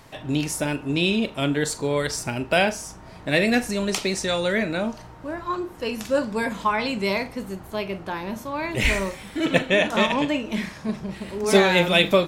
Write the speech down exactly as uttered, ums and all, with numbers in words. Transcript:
Ni, San, ni underscore Santas. And I think that's the only space y'all are in, no? We're on Facebook. We're hardly there because it's like a dinosaur. So I don't think. we're, so if like folks